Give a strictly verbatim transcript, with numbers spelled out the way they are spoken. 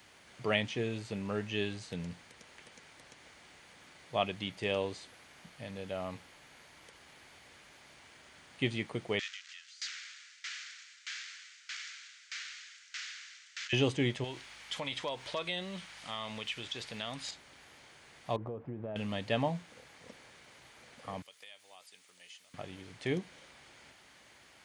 branches and merges and a lot of details, and it um, gives you a quick way to Visual Studio twenty twelve plugin, um, which was just announced. I'll go through that in my demo, um, but they have lots of information on how to use it too.